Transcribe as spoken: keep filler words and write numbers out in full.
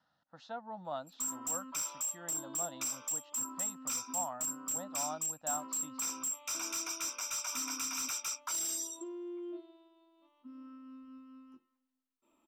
For several months, the work of securing the money with which to pay for the farm went on without ceasing.